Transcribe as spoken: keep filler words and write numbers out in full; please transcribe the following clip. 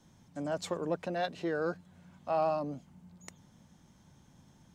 and that's what we're looking at here. Um,